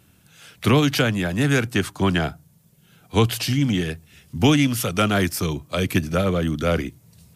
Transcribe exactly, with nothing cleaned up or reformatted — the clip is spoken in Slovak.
Trojčania, neverte v koňa. Hoď čím je, bojím sa Danajcov, aj keď dávajú dary.